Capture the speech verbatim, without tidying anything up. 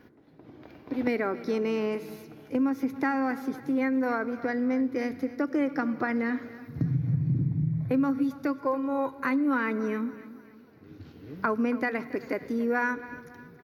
Primero, quienes hemos estado asistiendo habitualmente a este toque de campana, hemos visto cómo año a año aumenta la expectativa